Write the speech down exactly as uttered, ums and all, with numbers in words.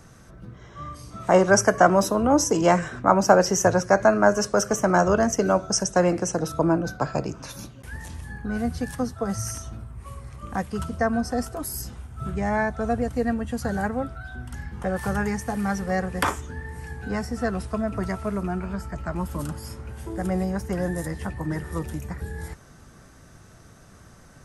Ahí rescatamos unos y ya vamos a ver si se rescatan más después que se maduren. Si no, pues está bien que se los coman los pajaritos. Miren, chicos, pues aquí quitamos estos. Ya todavía tiene muchos el árbol, pero todavía están más verdes. Ya si se los comen, pues ya por lo menos rescatamos unos. También ellos tienen derecho a comer frutita.